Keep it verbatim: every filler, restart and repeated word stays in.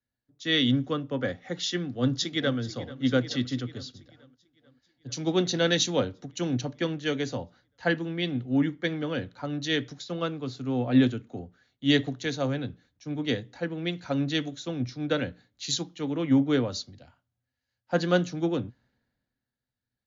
국제인권법의 핵심 원칙이라면서 이같이 지적했습니다. 중국은 지난해 시월 북중 접경지역에서 탈북민 오륙백 명을 강제 북송한 것으로 알려졌고 이에 국제사회는 중국의 탈북민 강제 북송 중단을 지속적으로 요구해왔습니다. 하지만 중국은